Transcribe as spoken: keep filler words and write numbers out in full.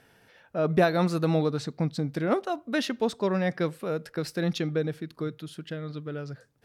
а, бягам, за да мога да се концентрирам. Това беше по-скоро някакъв а, такъв страничен бенефит, който случайно забелязах.